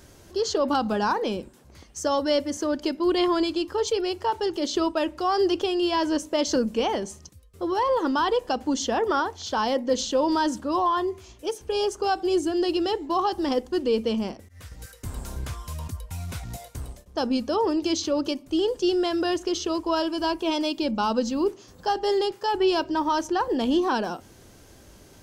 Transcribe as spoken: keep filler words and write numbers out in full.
की शोभा बढ़ाने। सौवें एपिसोड के पूरे होने की खुशी में कपिल के शो पर कौन दिखेंगी as a special guest? Well well, हमारे कपू शर्मा शायद the show must go on इस फ्रेज को अपनी जिंदगी में बहुत महत्व देते हैं, तभी तो उनके शो के तीन टीम मेंबर्स के शो को अलविदा कहने के बावजूद कपिल ने कभी अपना हौसला नहीं हारा।